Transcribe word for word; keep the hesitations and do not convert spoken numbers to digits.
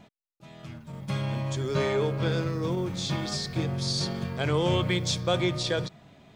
To the open road she skips, an old beach buggy chugs